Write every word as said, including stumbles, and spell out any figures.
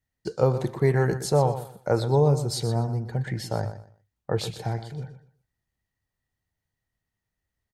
of the crater itself, as well as the surrounding countryside, are spectacular.